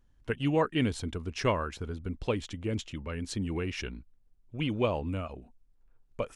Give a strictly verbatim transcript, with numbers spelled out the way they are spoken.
That you are innocent of the charge that has been placed against you by insinuation, we well know. But